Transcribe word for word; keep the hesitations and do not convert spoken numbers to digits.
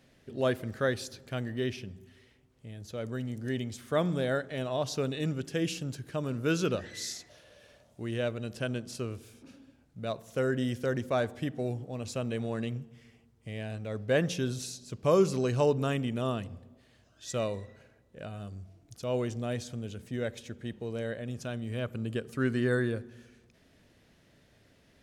Life in Christ congregation. And so I bring you greetings from there and also an invitation to come and visit us. We have an attendance of about thirty, thirty-five people on a Sunday morning, and our benches supposedly hold ninety-nine. So um, it's always nice when there's a few extra people there anytime you happen to get through the area.